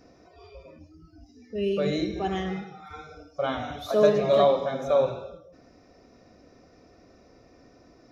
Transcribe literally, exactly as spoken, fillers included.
Pi Pram Pram. So